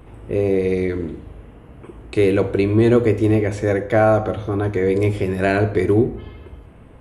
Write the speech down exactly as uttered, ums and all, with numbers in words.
eh, que lo primero que tiene que hacer cada persona que venga en general al Perú